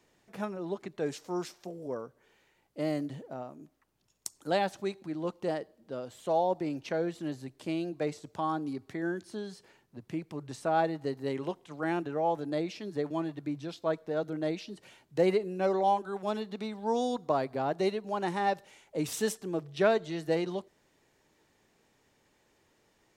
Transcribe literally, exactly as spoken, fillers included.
kind of look at those first four. And um, last week we looked at uh, Saul being chosen as the king based upon the appearances. The people decided that they looked around at all the nations. They wanted to be just like the other nations. They didn't no longer wanted to be ruled by God. They didn't want to have a system of judges. They looked